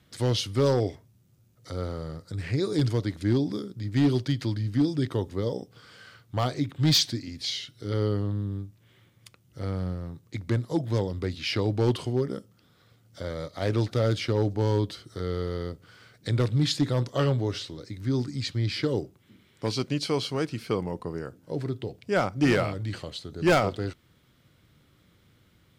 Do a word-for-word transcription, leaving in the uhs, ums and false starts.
Het was wel uh, een heel eind wat ik wilde. Die wereldtitel die wilde ik ook wel. Maar ik miste iets. Uh, uh, ik ben ook wel een beetje showboat geworden. Uh, ijdeltijd, showboat. Uh, en dat miste ik aan het armworstelen. Ik wilde iets meer show. Was het niet zoals, hoe heet die film ook alweer? Over de top. Ja, die ja. ja die gasten. Dat ja.